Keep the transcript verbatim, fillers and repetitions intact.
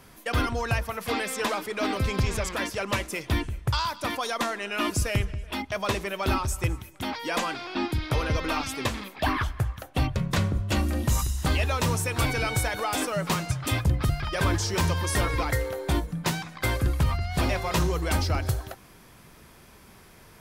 Yeah, man, more life on the fullness here, Rafi, don't know King Jesus Christ, the Almighty. Heart of fire burning, you know what I'm saying? Ever living, everlasting. Yeah, man, I wanna go blast him. You don't know, send man alongside raw servant. Yeah, man, straight up to serve God. Whatever the road we are trod.